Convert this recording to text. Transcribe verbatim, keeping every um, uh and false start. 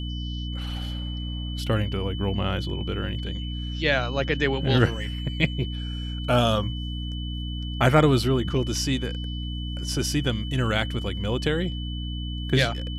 starting to like roll my eyes a little bit or anything. Yeah, like I did with Wolverine. um, I thought it was really cool to see that to see them interact with like military. Yeah.